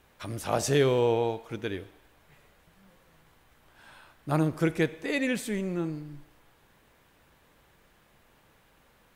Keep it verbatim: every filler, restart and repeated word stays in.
감사하세요 그러더래요. 나는 그렇게 때릴 수 있는